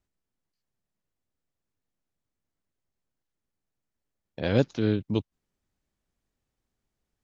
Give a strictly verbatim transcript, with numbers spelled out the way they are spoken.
Evet, e, bu